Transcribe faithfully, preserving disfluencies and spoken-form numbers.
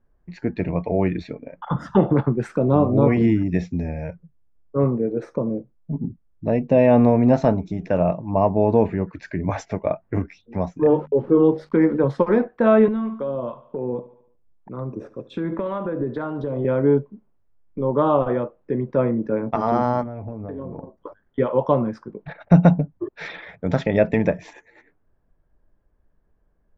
作ってる方多いですよね。あ、そうなんですか。な、な、多いですね。なんでですかね。うん。大体あの、皆さんに聞いたら、麻婆豆腐よく作りますとか、よく聞きますね。もう僕も作り、でもそれってああいうなんか、こう、なんですか、中華鍋でじゃんじゃんやるのがやってみたいみたいなことっああ、なるほど、なてなんか、るほど。いや、わかんないですけど。でも確かにやってみたいです。